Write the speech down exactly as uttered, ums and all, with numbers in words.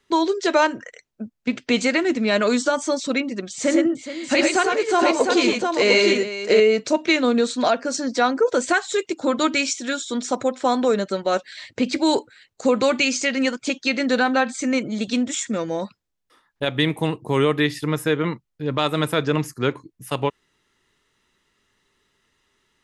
olunca ben bir beceremedim yani. O yüzden sana sorayım dedim. Senin, senin hayır sen de tamam okey tamam, e, e, top lane oynuyorsun, arkadaşın jungle da sen sürekli koridor değiştiriyorsun. Support falan da oynadığın var. Peki bu koridor değiştirdiğin ya da tek girdiğin dönemlerde senin ligin düşmüyor mu? Ya benim kon- koridor değiştirme sebebim, ya bazen mesela canım sıkılıyor. Support